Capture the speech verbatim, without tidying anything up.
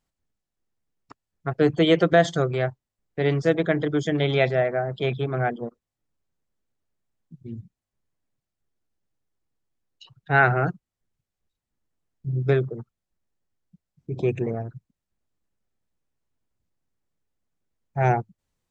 हाँ तो, तो ये तो बेस्ट हो गया। फिर इनसे भी कंट्रीब्यूशन ले लिया जाएगा कि एक ही मंगा लिया। हम्म। हाँ हाँ, बिल्कुल। केक ले आए। हाँ